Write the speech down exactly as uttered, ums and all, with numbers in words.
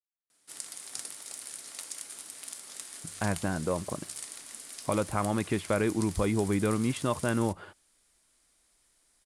عرض اندام کنه. حالا تمام کشورهای اروپایی هویدا رو میشناختن و